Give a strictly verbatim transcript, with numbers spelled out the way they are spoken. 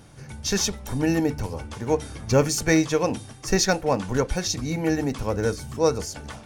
칠십구 밀리미터가, 그리고 저비스 베이 지역은 세 시간 동안 무려 팔십이 밀리미터가 내려서 쏟아졌습니다.